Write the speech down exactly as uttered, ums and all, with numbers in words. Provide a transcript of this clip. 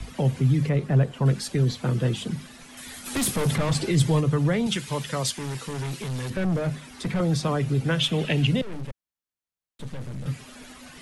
of the U K Electronic Skills Foundation. This podcast is one of a range of podcasts we're recording in November to coincide with National Engineering Day of November.